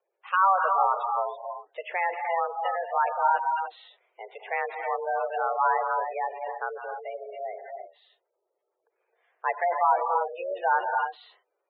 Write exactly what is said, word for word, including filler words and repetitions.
How the gospel to transform sinners like us and to transform those in our lives who have yet to come to a saving grace. I pray, Father, you will use us